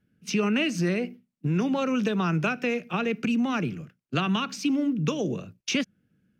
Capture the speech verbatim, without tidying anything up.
Ționeze numărul de mandate ale primarilor, la maximum două. Ce